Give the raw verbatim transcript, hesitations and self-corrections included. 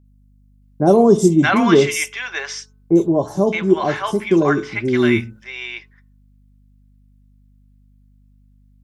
Not only should you, Not do, only this, should you do this, it will help, it you, will articulate help you articulate the, the